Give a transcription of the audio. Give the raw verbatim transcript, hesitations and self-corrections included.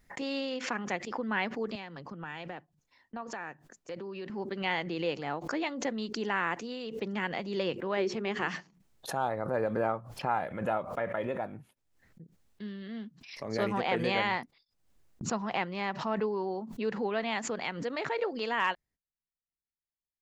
ที่ฟังจากที่คุณไม้พูดเนี่ยเหมือนคุณไม้แบบนอกจากจะดู YouTube เป็นงานอดิเรกแล้วก็ยังจะมีกีฬาที่เป็นงานอดิเรกด้วยใช่ไหมคะใช่ครับแต่จะจะใช่มันจะไปไปด้วยกันอืมสองอส่ย่าวนงขอนี้งจะแอไปมด้วยเนี่กัยนส่วนของแอมเนี่ยพอดู YouTube แล้วเนี่ยส่วนแอมจะไม่ค่อยดูกีฬา